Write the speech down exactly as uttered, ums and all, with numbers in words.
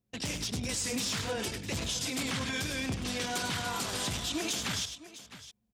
Geçmeye seni çıkarıp değişti mi bu dünya? Çekmiş